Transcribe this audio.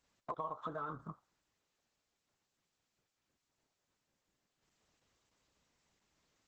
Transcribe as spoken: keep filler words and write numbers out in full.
تعرف حاجة عنها؟